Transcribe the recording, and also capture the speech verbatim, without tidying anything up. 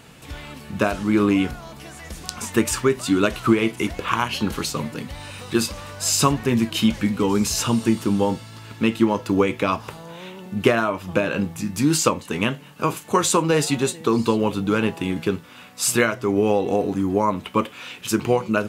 that really sticks with you, like create a passion for something, just something to keep you going, something to want, make you want to wake up, get out of bed and do something. And of course some days you just don't, don't want to do anything, you can stare at the wall all you want, but it's important that